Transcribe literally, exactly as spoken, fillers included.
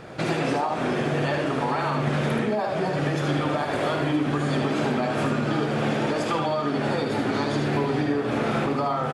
Things out and, and edit them around. You have, you have to basically go back and undo and bring the original back and do it. That's no longer the case because that's just over here with our